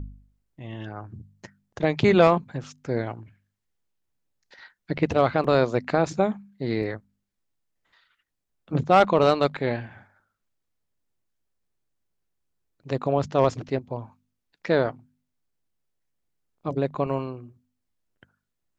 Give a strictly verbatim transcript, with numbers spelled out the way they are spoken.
Eh, tranquilo, este, aquí trabajando desde casa y me estaba acordando que de cómo estaba hace tiempo. Que hablé con un